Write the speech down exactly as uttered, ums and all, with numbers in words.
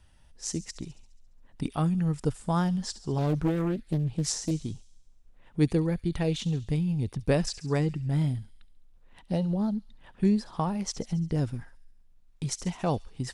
sixty. The owner of the finest library in his city, with the reputation of being its best read man, and one whose highest endeavor is to help his